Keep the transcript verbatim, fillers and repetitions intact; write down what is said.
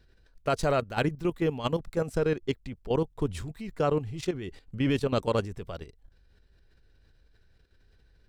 তাছাড়া, দারিদ্র্যকে মানব ক্যান্সারের একটি পরোক্ষ ঝুঁকির কারণ হিসেবে বিবেচনা করা যেতে পারে।